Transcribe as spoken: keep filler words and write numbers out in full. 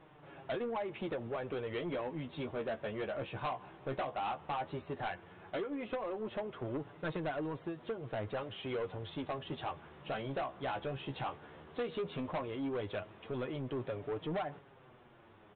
而另外一批的五万吨的原油，预计会在本月的二十号会到达巴基斯坦。而由于说俄乌冲突，那现在俄罗斯正在将石油从西方市场转移到亚洲市场。最新情况也意味着，除了印度等国之外，